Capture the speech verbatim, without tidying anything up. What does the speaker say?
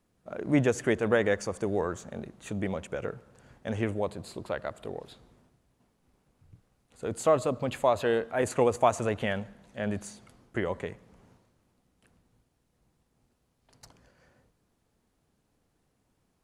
Uh, we just create a regex afterwards, and it should be much better. And here's what it looks like afterwards. So it starts up much faster. I scroll as fast as I can, and it's pretty OK.